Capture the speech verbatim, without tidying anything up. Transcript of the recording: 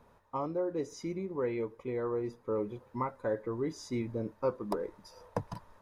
Under the City Rail ClearRace project, MacArthur received an upgrade.